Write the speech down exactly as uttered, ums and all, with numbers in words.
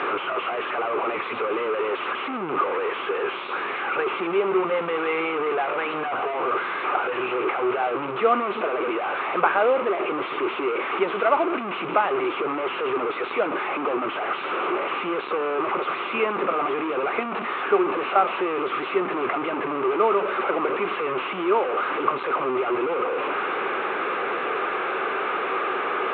Ha escalado con éxito el Everest cinco veces, recibiendo un M B E de la reina por haber recaudado millones para la caridad. Embajador de la N C C y en su trabajo principal dirigió mesas de negociación en Goldman Sachs. Si eso no fuera suficiente para la mayoría de la gente, luego interesarse lo suficiente en el cambiante mundo del oro para convertirse en C E O del Consejo Mundial del Oro.